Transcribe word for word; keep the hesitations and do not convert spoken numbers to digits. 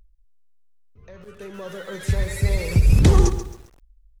Everything Mother Earth transcends.